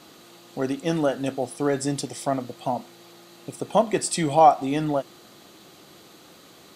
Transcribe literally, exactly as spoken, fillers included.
where the inlet nipple threads into the front of the pump. If the pump gets too hot, the inlet